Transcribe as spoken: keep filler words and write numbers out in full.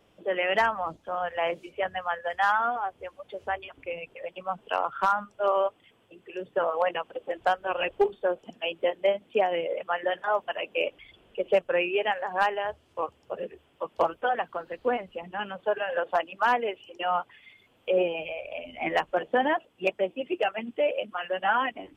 celebramos toda la decisión de Maldonado. Hace muchos años que, que venimos trabajando, incluso, bueno, presentando recursos en la Intendencia de, de Maldonado para que, que se prohibieran las galas por, por, el, por, por todas las consecuencias, ¿no? No solo en los animales, sino eh, en, en las personas, y específicamente en Maldonado, en el